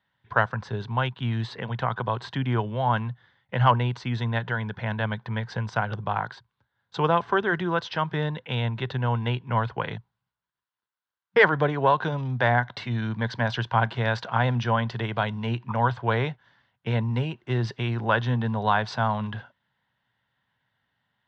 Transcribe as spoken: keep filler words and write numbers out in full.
preferences, mic use, and we talk about Studio One and how Nate's using that during the pandemic to mix inside of the box. So without further ado, let's jump in and get to know Nate Northway. Hey everybody, welcome back to Mixmasters Podcast. I am joined today by Nate Northway, and Nate is a legend in the live sound